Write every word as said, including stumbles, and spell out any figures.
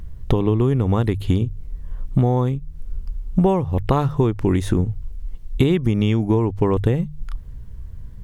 তললৈ নমা দেখি মই বৰ হতাশ হৈ পৰিছোঁ। এই বিনিয়োগৰ ওপৰতে